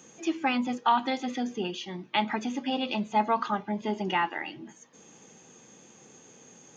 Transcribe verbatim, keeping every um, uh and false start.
to Francis Authors Association and participated in several conferences and gatherings.